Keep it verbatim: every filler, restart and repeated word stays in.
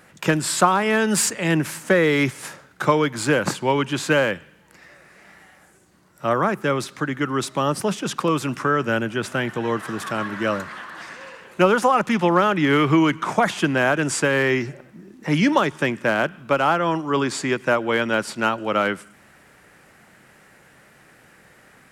Can science and faith coexist? What would you say? All right, that was a pretty good response. Let's just close in prayer then and just thank the Lord for this time together. Now, there's a lot of people around you who would question that and say, hey, you might think that, but I don't really see it that way, and that's not what I've